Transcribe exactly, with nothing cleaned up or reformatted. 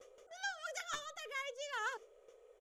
มึงจะเอาแต่งงานจริงเหรอ